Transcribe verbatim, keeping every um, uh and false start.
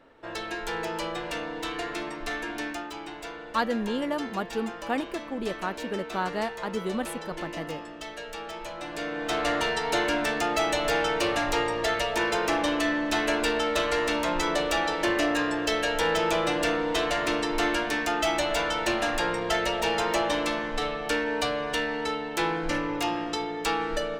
அதன் நீளம் மற்றும் கணிக்கக்கூடிய காட்சிகளுக்காக அது விமர்சிக்கப்பட்டது.